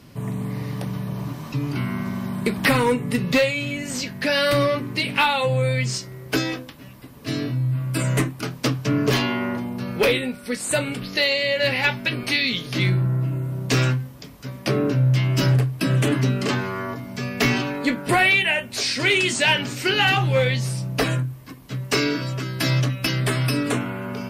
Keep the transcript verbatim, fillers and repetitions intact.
You count the days, you count the hours, waiting for something to happen to you. You pray that trees and flowers